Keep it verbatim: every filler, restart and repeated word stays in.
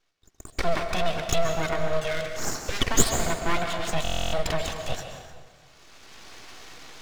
Combatté nella prima guerra mondiale, nel corso della quale fu ferito in proiettili.